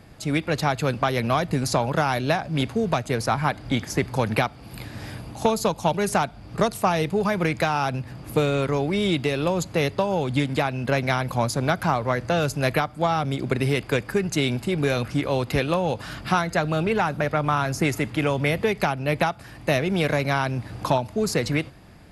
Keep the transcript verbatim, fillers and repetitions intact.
ชีวิตประชาชนไปอย่างน้อยถึงสองรายและมีผู้บาดเจ็บสาหัสอีกสิบคนครับโฆษกของบริษัทรถไฟผู้ให้บริการเฟอร์โรวีเดโลสเตโตยืนยันรายงานของสำนักข่าวรอยเตอร์สนะครับว่ามีอุบัติเหตุเกิดขึ้นจริงที่เมืองพิโอเทโลห่างจากเมืองมิลานไปประมาณสี่สิบกิโลเมตรด้วยกันนะครับแต่ไม่มีรายงานของผู้เสียชีวิต